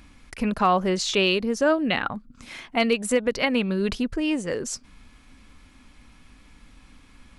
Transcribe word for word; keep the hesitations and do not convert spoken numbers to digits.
can call his shade his own now, and exhibit any mood he pleases.